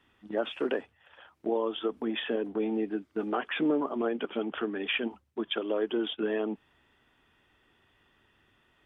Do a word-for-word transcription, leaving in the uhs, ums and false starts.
yesterday was that we said we needed the maximum amount of information, which allowed us then